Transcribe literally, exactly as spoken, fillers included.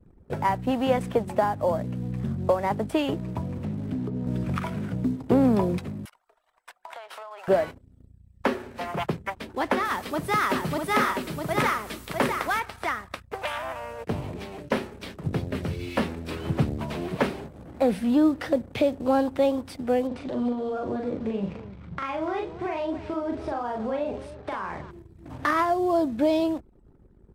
at p b s kids dot org. Bon appetit! Mmm. Tastes really good. What's that? What's that? What's that? What's that? What's that? What's that? If you could pick one thing to bring to the moon, what would it be? I would bring food so I wouldn't starve. I would bring